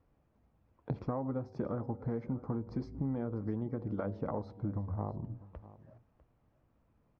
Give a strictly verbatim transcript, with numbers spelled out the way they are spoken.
Ich glaube, dass die europäischen Polizisten mehr oder weniger die gleiche Ausbildung haben.